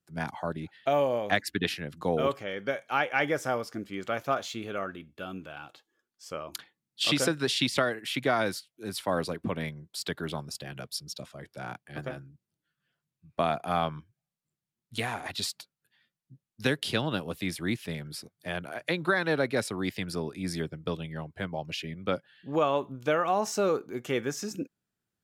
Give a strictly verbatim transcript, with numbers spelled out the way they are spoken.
the Matt Hardy oh, Expedition of Gold. Okay, that I, I guess I was confused. I thought she had already done that. So she okay. said that she started. She got as, as far as like putting stickers on the stand-ups and stuff like that, and okay. then, but um, yeah, I just they're killing it with these rethemes, and and granted, I guess a retheme's a little easier than building your own pinball machine, but well, they're also okay. This isn't.